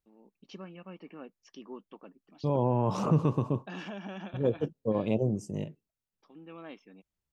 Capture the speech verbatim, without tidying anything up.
一番やばい時は月ごとかで言ってました。おー。結構やるんですね。とんでもないですよね。